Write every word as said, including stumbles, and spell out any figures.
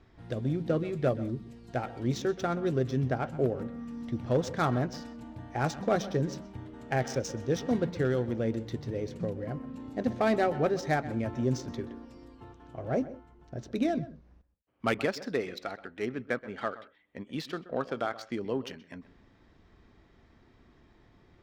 w w w dot research on religion dot org to post comments, ask questions, access additional material related to today's program, and to find out what is happening at the Institute. All right, let's begin. My guest today is Doctor David Bentley Hart, an Eastern Orthodox theologian and